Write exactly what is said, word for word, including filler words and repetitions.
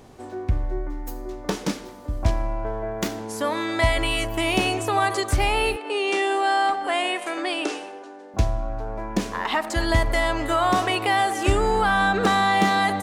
So many things want to take you away from me. I have to let them go because you are my